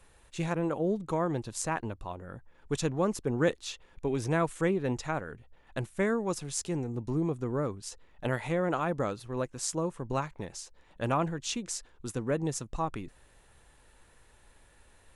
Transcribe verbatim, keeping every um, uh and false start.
She had an old garment of satin upon her, which had once been rich, but was now frayed and tattered, and fairer was her skin than the bloom of the rose, and her hair and eyebrows were like the sloe for blackness, and on her cheeks was the redness of poppies.